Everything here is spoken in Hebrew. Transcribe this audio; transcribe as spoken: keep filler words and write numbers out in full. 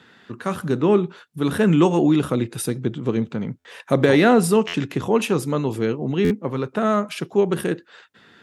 כל כך גדול, ולכן לא ראוי לך להתעסק בדברים קטנים. הבעיה הזאת של ככל שהזמן עובר, אומרים, אבל אתה שקוע בחטא,